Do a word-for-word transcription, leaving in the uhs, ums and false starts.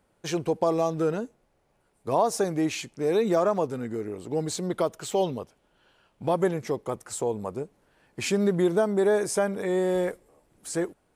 toparlandığını, Galatasaray'ın değişikliklerine yaramadığını görüyoruz. Gomis'in bir katkısı olmadı. Babel'in çok katkısı olmadı. E şimdi birdenbire sen... E, se